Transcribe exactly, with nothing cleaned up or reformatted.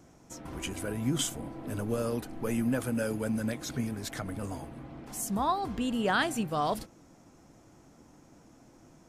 which is very useful in a world where you never know when the next meal is coming along. Small beady eyes evolved